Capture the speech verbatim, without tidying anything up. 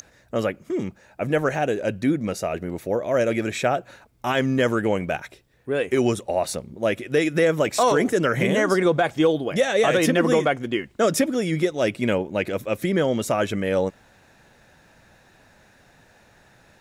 And I was like, hmm, I've never had a, a dude massage me before. All right, I'll give it a shot. I'm never going back. Really? It was awesome. Like, they, they have, like, strength oh, in their hands. You're never going to go back the old way. Yeah, yeah. I thought you're never going back to the dude. No, typically you get, like, you know, like a, a female massage a male.